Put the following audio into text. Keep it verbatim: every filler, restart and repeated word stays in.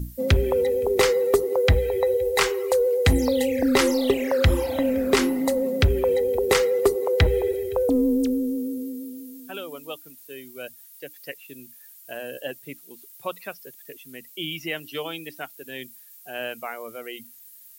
Hello and welcome to uh, Debt Protection uh, People's podcast, Debt Protection Made Easy. I'm joined this afternoon uh, by our very